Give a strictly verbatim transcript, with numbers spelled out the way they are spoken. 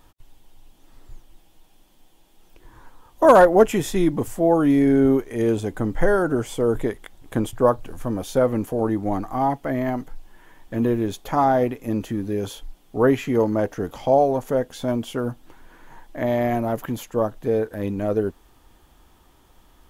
Alright, what you see before you is a comparator circuit constructed from a seven forty-one op amp, and it is tied into this ratiometric Hall effect sensor, and I've constructed another